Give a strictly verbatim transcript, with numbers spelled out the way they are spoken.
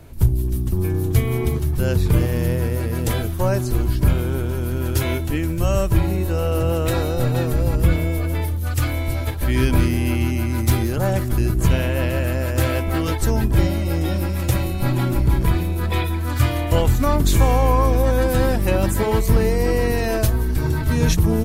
Der Schnee fällt so schnell immer wieder. Für mich rechte Zeit nur zum Gehen. Hoffnungsvoll, herzlos leer, wir spüren